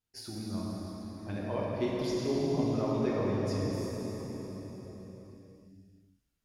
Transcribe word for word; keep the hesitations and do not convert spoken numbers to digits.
Sunna, eine Art Petersdom am Rande Galiciens.